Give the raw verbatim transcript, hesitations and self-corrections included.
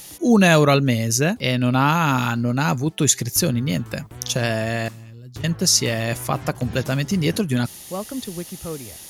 un euro al mese e non ha, non ha avuto iscrizioni, niente. Cioè la gente si è fatta completamente indietro di una Welcome to Wikipedia.